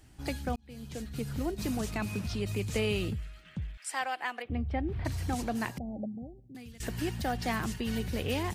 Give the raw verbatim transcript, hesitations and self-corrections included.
កិច្ចព្រមព្រៀងជនភៀសខ្លួនជាមួយកម្ពុជាទៀតទេសហរដ្ឋអាមេរិកនិងចិនស្ថិតក្នុងដំណាក់កាលដំបូងនៃលទ្ធភាពចរចាអំពីនុយក្លេអ៊ែរ